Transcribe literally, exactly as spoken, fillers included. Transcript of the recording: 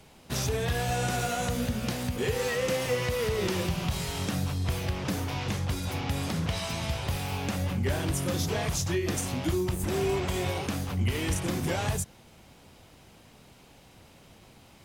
Ganz versteckt stehst du vor mir, gehst im Kreis.